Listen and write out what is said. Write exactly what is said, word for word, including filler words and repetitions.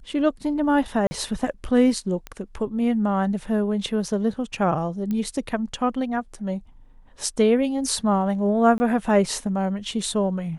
She looked into my face with that pleased look that put me in mind of her when she was a little child and used to come toddling up to me, staring and smiling all over her face the moment she saw me.